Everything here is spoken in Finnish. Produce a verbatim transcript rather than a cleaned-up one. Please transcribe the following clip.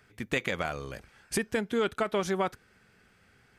tekevälle. Sitten työt katosivat